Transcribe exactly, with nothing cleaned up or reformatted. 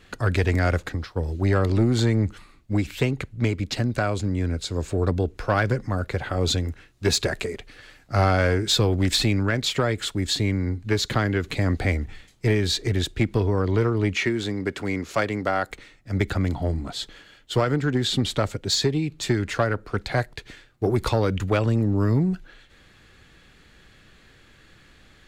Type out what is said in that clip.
are getting out of control. We are losing, we think, maybe ten thousand units of affordable private market housing this decade. Uh, so we've seen rent strikes, we've seen this kind of campaign. It is, it is people who are literally choosing between fighting back and becoming homeless. So I've introduced some stuff at the city to try to protect what we call a dwelling room.